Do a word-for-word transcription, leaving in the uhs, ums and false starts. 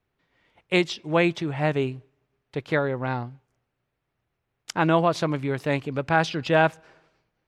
It's way too heavy to carry around. I know what some of you are thinking, but Pastor Jeff,